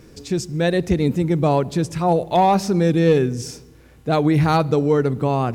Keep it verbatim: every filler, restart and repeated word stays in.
just meditating, thinking about just how awesome it is that we have the Word of God.